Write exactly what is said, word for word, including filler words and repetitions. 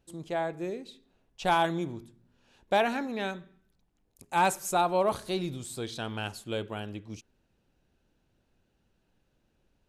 میکردش چرمی بود. برای همینم اسب سوارا خیلی دوست داشتن محصولای برند گوچی.